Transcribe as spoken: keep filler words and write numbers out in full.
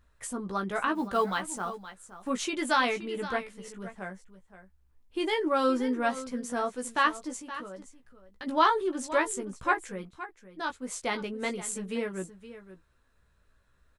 Some blunder, I will go myself, for she desired me to breakfast with her. He then rose and dressed himself as fast as he could, and while he was dressing, Partridge, notwithstanding many severe